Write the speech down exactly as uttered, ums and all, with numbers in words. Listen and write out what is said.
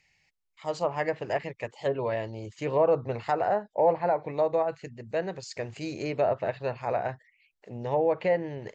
حصل حاجة في الآخر كانت حلوة يعني، في غرض من الحلقة. أول الحلقة كلها ضاعت في الدبانة، بس كان في إيه بقى في آخر الحلقة؟ إن هو كان